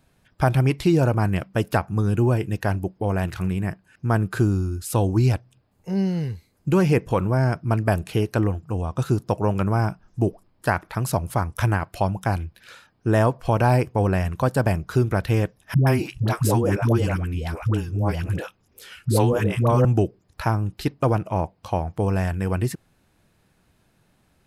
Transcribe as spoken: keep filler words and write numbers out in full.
พันธมิตรที่เยอรมันเนี่ยไปจับมือด้วยในการบุกโปแลนด์ครั้งนี้เนี่ยมันคือโซเวียตด้วยเหตุผลว่ามันแบ่งเค้กกันลงตัวก็คือตกลงกันว่าบุกจากทั้งสองฝั่งขนาบพร้อมกันแล้วพอได้โปแลนด์ก็จะแบ่งครึ่งประเทศให้ทั้งโซเวียตและเยอรมนีอย่างละครึ่งว่าอย่างนั้นเถอะโซเวียตเองก็บุกทางทิศตะวันออกของโปแลนด์ในวันที่